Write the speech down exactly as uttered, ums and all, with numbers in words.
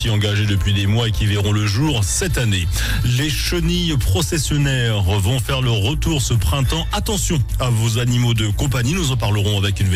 engagés depuis des mois et qui verront le jour cette année. Les chenilles processionnaires vont faire leur retour ce printemps. Attention à vos animaux de compagnie, nous en parlerons avec une